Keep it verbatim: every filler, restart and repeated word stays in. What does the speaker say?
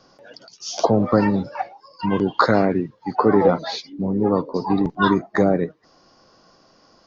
Kompanyi Murukali ikorera mu nyubako iri muri gare